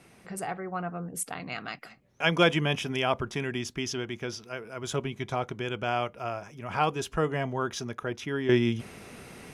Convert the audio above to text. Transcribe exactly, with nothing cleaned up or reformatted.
because every one of them is dynamic. I'm glad you mentioned the opportunities piece of it, because I, I was hoping you could talk a bit about, uh, you know, how this program works and the criteria you